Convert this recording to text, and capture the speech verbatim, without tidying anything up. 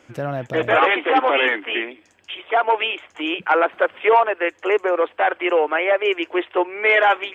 Parenti. Parenti, ci, siamo visti, ci siamo visti alla stazione del Club Eurostar di Roma e avevi questo meraviglioso